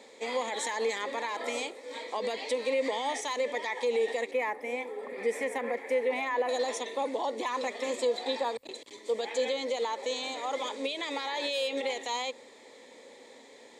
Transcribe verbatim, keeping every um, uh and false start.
वो हर साल यहाँ पर आते हैं और बच्चों के लिए बहुत सारे पटाखे लेकर के आते हैं, जिससे सब बच्चे जो हैं अलग अलग सबका बहुत ध्यान रखते हैं, सेफ्टी का भी, तो बच्चे जो हैं जलाते हैं। और मेन हमारा ये एम रहता है